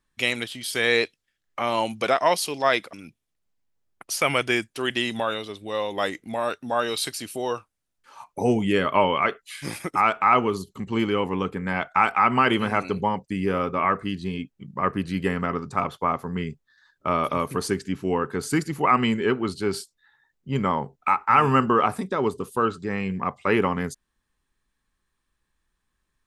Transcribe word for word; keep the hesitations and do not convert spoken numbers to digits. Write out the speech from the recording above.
game that you said. Um, but I also like um, some of the three D Marios as well, like Mar Mario sixty-four. Oh yeah. Oh, I, I, I was completely overlooking that. I, I might even have mm-hmm. to bump the uh, the R P G R P G game out of the top spot for me, uh, uh for sixty-four, because sixty-four. I mean, it was just, you know, I, I remember. I think that was the first game I played on it.